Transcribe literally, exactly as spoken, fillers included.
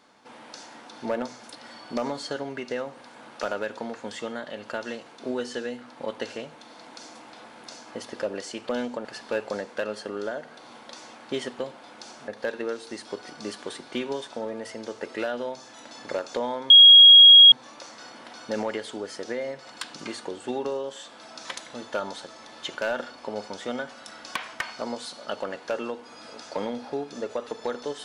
Bueno, vamos a hacer un video para ver cómo funciona el cable U S B O T G. Este cablecito con el que se puede conectar al celular y se puede conectar diversos dispositivos, como viene siendo teclado, ratón, memorias U S B, discos duros. Ahorita vamos a checar cómo funciona. Vamos a conectarlo con un hub de cuatro puertos.